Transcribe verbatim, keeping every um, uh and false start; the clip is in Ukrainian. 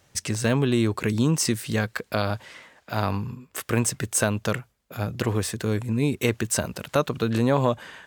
землі українців як, в принципі, центр Другої світової війни, епіцентр. Тобто для нього